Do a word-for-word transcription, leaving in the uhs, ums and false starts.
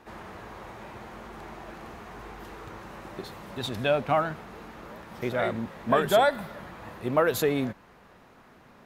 This, this is Doug Turner. He's hey, our emergency, hey, Doug. emergency